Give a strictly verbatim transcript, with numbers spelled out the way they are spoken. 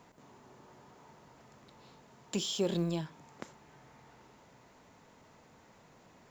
ты херня